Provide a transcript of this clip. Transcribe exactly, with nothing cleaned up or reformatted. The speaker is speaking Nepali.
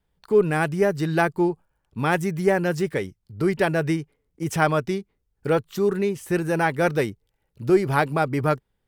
को नादिया जिल्लाको माजिदियानजिकै दुईटा नदी इछामती र चुर्नी सिर्जना गर्दै दुई भागमा विभक्त